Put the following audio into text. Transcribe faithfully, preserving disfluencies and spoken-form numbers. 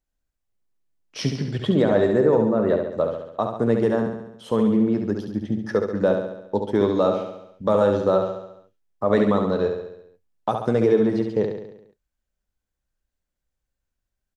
Çünkü bütün ihaleleri onlar yaptılar. Aklına gelen son yirmi yıldaki bütün köprüler, otoyollar, barajlar, havalimanları, aklına gelebilecek he-